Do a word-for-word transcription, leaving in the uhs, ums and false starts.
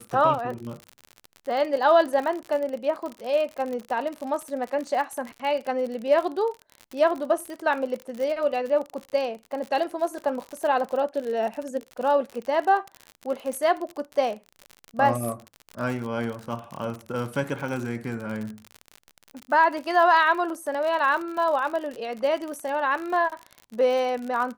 افتكرت اه دلوقتي. لان الاول زمان كان اللي بياخد ايه، كان التعليم في مصر ما كانش احسن حاجه، كان اللي بياخده ياخده بس يطلع من الابتدائيه والاعداديه والكتاب. كان التعليم في مصر كان مقتصر على قراءه ال- حفظ القراءه والكتابه والحساب والكتاب بس. اه، ايوه ايوه صح، عرفت- فاكر حاجة زي كده، ايوه. بعد كده بقى عملوا الثانويه العامه وعملوا الاعدادي والثانويه العامه ب... عن